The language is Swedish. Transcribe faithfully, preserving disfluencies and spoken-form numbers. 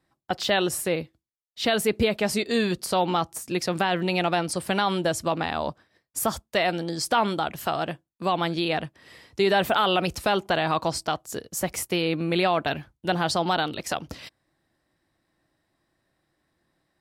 att Chelsea Chelsea pekas ju ut som att liksom värvningen av Enzo Fernandes var med och satte en ny standard för vad man ger. Det är ju därför alla mittfältare har kostat sextio miljarder den här sommaren liksom.